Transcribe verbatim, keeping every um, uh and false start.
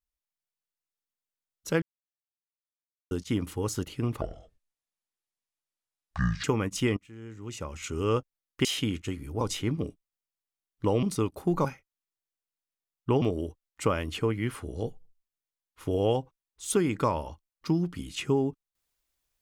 在进佛寺听法，弟兄们见之如小蛇，便弃之与望其母。聋子哭告，龙母转求于佛，佛遂告诸比丘